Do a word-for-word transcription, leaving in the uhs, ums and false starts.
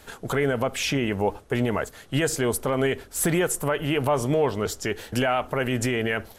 Украина вообще его принимать. Если у страны средства и возможности для проведения